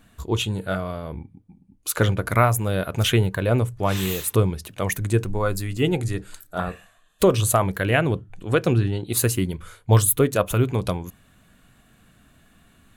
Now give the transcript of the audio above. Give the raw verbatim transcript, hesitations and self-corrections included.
очень, э, скажем так, разное отношение к кальяну в плане стоимости, потому что где-то бывают заведения, где э, тот же самый кальян вот в этом заведении и в соседнем может стоить абсолютно там